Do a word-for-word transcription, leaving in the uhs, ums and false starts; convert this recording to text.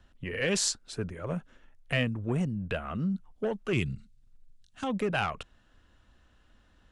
"Yes," said the other. "And when done, what then? How get out?"